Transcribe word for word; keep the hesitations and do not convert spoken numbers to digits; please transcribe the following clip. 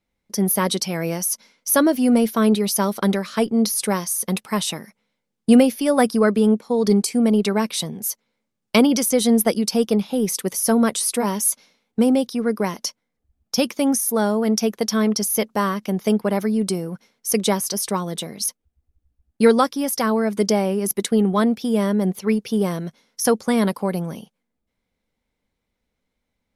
In Sagittarius, some of you may find yourself under heightened stress and pressure. You may feel like you are being pulled in too many directions. Any decisions that you take in haste with so much stress may make you regret. Take things slow and take the time to sit back and think whatever you do, suggest astrologers. Your luckiest hour of the day is between one p m and three p m, so plan accordingly.